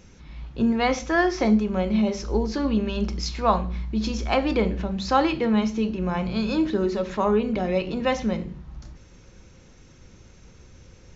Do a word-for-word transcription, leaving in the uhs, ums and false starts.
investor sentiment has also remained strong which is evident from solid domestic demand and inflows of foreign direct investment